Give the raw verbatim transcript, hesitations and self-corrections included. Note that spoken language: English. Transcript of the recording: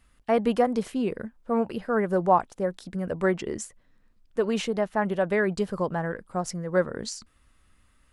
I had begun to fear, from what we heard of the watch they are keeping at the bridges, that we should have found it a very difficult matter crossing the rivers.